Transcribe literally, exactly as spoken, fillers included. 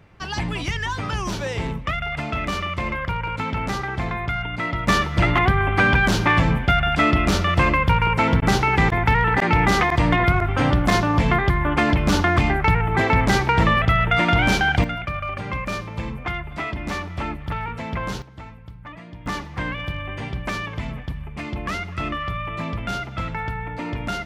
Like we in a movie.